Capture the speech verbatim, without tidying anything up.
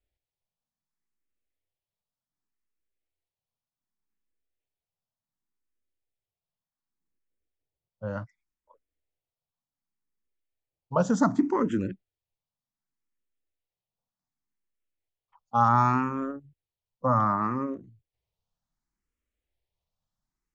É. Mas você sabe que pode, né? Ah, tá.